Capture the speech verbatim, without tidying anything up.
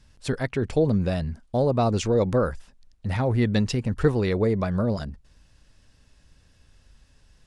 Sir Ector told him then all about his royal birth, and how he had been taken privily away by Merlin.